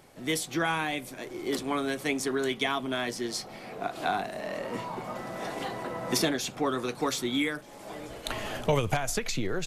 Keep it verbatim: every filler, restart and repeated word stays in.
This drive is one of the things that really galvanizes uh, uh, the center's support over the course of the year. Over the past six years,